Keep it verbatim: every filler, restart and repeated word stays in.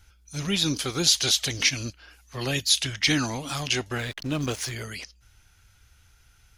The reason for this distinction relates to general algebraic number theory.